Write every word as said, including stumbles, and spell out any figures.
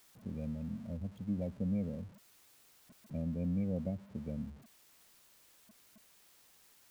to them, and I have to be like a mirror, and then mirror back to them.